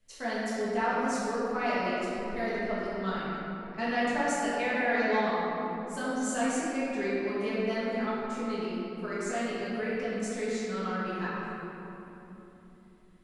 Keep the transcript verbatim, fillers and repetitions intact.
Friends will doubtless work quietly to prepare the public mind, and I trust that ere very long, some decisive victory will give them the opportunity for exciting a great demonstration on our behalf.